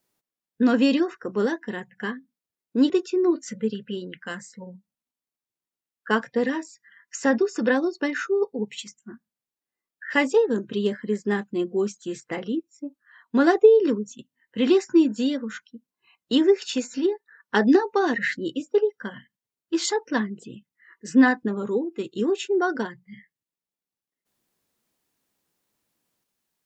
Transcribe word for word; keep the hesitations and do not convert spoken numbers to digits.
Но веревка была коротка, не дотянуться до репейника ослу. Как-то раз в саду собралось большое общество. К хозяевам приехали знатные гости из столицы, молодые люди, прелестные девушки, и в их числе одна барышня издалека, из Шотландии, знатного рода и очень богатая.